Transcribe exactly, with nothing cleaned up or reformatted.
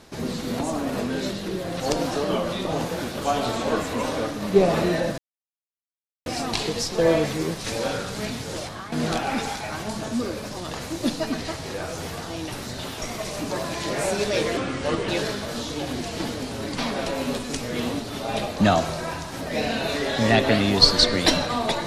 Yeah, it's there with you. See you later. Thank you. No. You're not going to use the screen.